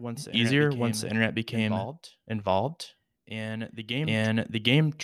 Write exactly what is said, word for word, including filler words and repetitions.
once the easier once the internet became involved, involved in the game and the game